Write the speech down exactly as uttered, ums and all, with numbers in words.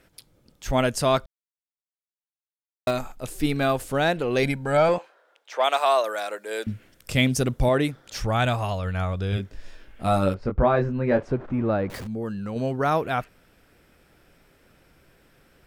Trying to talk to uh, a female friend, a lady bro. Trying to holler at her, dude. Came to the party, trying to holler now, dude. Uh, surprisingly, I took the, like, more normal route after